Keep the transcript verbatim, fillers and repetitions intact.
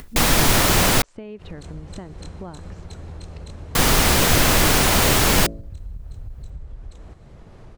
Saved her from the sense of flux.